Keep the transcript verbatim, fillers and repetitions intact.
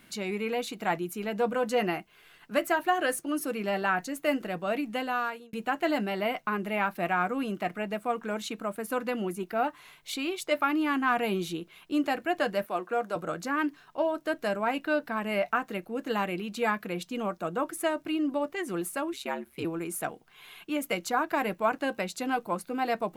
obiceiurile și tradițiile dobrogene. Veți afla răspunsurile la aceste întrebări de la invitatele mele, Andreea Feraru, interpret de folclor și profesor de muzică, și Ștefania Narenji, interpretă de folclor dobrogean, o tătăroaică care a trecut la religia creștin-ortodoxă prin botezul său și al fiului său. Este cea care poartă pe scenă costumele populare